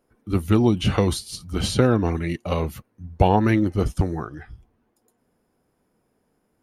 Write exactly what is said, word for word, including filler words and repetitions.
The village hosts the ceremony of "bombing the thorn".